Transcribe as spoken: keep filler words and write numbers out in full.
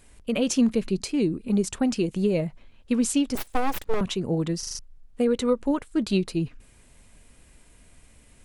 In eighteen fifty-two, in his twentieth year, he received his first marching orders. They were to report for duty.